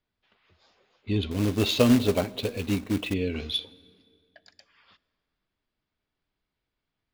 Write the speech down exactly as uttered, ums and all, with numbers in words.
He is one of the sons of actor Eddie Gutierrez.